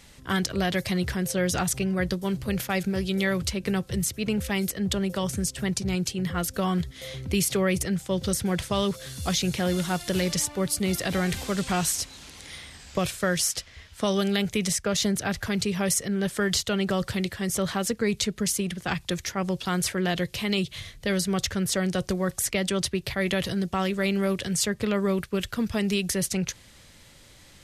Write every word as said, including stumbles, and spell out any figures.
And Letterkenny councillors asking where the one point five million euro taken up in speeding fines in Donegal since twenty nineteen has gone. These stories in full plus more to follow. Oisín Kelly will have the latest sports news at around quarter past. But first, following lengthy discussions at County House in Lifford, Donegal County Council has agreed to proceed with active travel plans for Letterkenny. There was much concern that the work scheduled to be carried out on the Ballyrain Road and Circular Road would compound the existing